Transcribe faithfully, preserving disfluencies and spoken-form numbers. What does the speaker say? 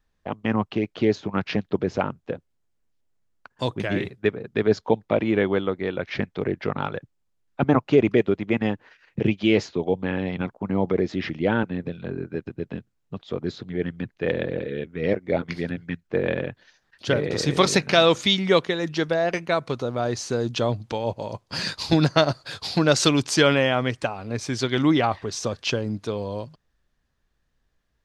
a meno che chiesto un accento pesante. Ok. Quindi deve, deve scomparire quello che è l'accento regionale. A meno che, ripeto, ti viene richiesto, come in alcune opere siciliane, del- de- de- de- de- non so, adesso mi viene in mente Verga, mi viene in mente... Certo, se fosse eh, Caro Figlio che legge Verga poteva essere già un po' una, una soluzione a metà, nel senso che lui ha questo accento.